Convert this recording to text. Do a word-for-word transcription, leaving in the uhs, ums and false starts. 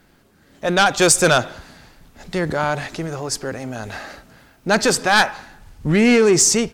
And not just in a, dear God, give me the Holy Spirit, amen. Not just that, really seek